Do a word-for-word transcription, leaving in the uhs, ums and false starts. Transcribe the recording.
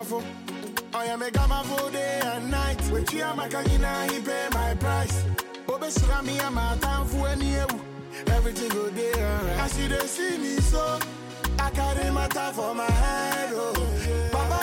I am a gamma for day and night. With you, I'm a canina, he pay my price. Obesra me, I'm a town for any everything go there. I see they see me so I carry my time for my head. Oh, Papa.